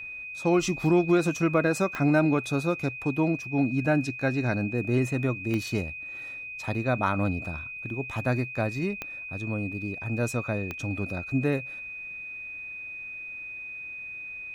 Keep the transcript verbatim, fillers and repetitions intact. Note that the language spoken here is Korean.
서울시 구로구에서 출발해서 강남 거쳐서 개포동 주공 이 단지까지 가는데 매일 새벽 네 시에 자리가 만 원이다. 그리고 바닥에까지 아주머니들이 앉아서 갈 정도다. 근데